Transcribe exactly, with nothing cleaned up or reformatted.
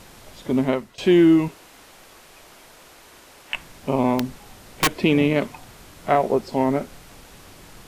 It's going to have two um, fifteen amp outlets on it.